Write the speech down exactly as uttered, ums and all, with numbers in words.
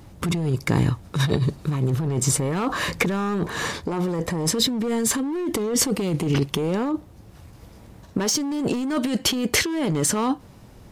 무료니까요. 많이 보내주세요. 그럼 러브레터에서 준비한 선물들 소개해 드릴게요. 맛있는 이너뷰티 트루엔에서